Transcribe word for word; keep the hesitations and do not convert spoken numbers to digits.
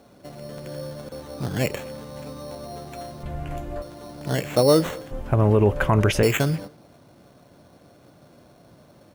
Alright. Alright, fellas. Having a little conversation.